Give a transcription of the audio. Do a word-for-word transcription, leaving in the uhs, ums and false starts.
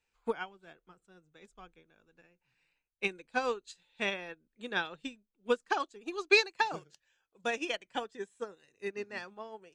where I was at my son's baseball game the other day, and the coach had, you know, he was coaching. He was being a coach, but he had to coach his son. And in that moment,